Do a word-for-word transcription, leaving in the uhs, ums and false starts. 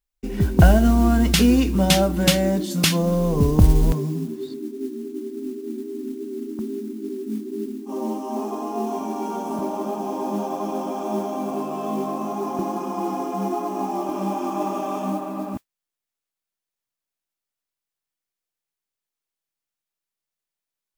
I don't wanna eat my vegetables.